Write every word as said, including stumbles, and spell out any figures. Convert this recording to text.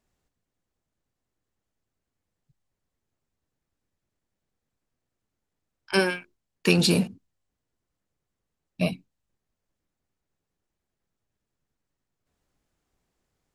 Hum, entendi. É.